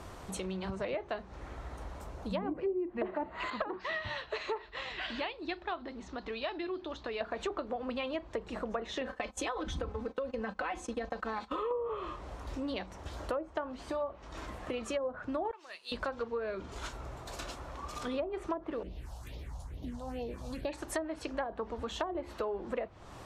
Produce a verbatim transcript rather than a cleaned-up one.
меня за это. Я... я, я правда не смотрю. Я беру то, что я хочу. Как бы у меня нет таких больших хотелок, чтобы в итоге на кассе я такая... Нет. То есть там все в пределах нормы. И как бы... Я не смотрю. Ну, мне кажется, цены всегда то повышались, то вряд ли.